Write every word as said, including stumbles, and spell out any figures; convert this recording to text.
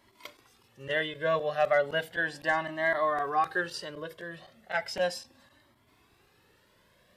And there you go. We'll have our lifters down in there, or our rockers and lifter access.